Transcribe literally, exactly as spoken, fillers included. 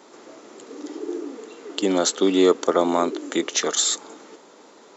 киностудия paramount pictures